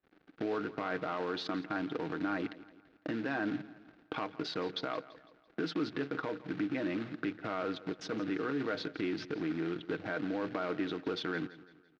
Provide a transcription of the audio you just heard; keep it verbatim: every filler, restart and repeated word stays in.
four to five hours, sometimes overnight, and then pop the soaps out. This was difficult at the beginning because with some of the early recipes that we used that had more biodiesel glycerin